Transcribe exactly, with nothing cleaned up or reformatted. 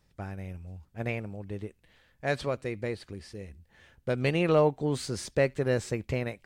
by an animal. An animal did it. That's what they basically said. But many locals suspected a satanic